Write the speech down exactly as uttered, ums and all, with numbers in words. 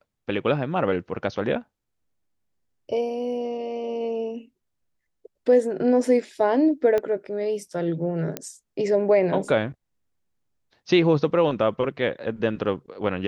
películas de Marvel, por casualidad. Eh, pues no soy fan, pero creo que me he visto algunas y son Ok. buenas. Sí, justo preguntaba porque eh, dentro, bueno,